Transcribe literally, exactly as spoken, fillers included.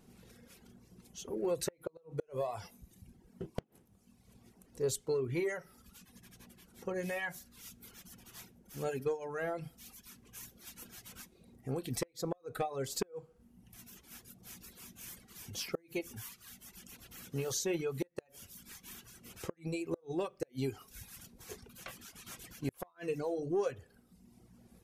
So we'll take a little bit of a, this blue here, put in there, let it go around. And we can take some other colors too and streak it. And you'll see, you'll get that pretty neat little look that you, you find in old wood.